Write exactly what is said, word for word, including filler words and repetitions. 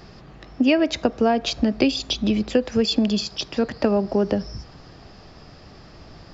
девочка плачет на тысяча девятьсот восемьдесят четвёртого года